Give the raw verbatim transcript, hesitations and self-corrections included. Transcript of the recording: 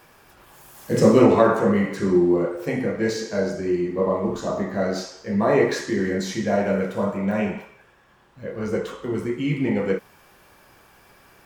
It's a little hard for me to uh, think of this as the Babang Luksa, because in my experience, she died on the twenty-ninth. It was the, it was the evening of the